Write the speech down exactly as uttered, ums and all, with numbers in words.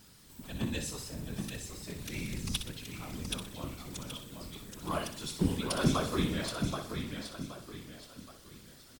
And then this will say, this will say these, but you probably don't want to. Right, just a little bit. That's like previous. That's like previous. That's like previous.